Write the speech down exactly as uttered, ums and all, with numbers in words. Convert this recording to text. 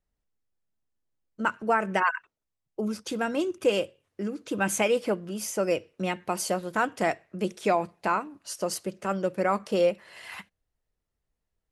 Ma guarda, ultimamente l'ultima serie che ho visto che mi ha appassionato tanto è vecchiotta, sto aspettando però che